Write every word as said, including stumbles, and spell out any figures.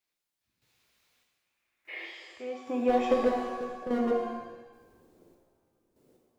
Песня Яши Дэ.